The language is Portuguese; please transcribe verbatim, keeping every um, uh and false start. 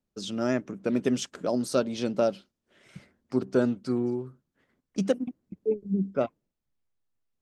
não é? Porque também temos que almoçar e jantar. Portanto, e também